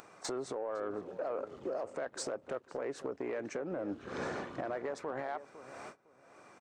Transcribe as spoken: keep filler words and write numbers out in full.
or uh, effects that took place with the engine, and and I guess we're happy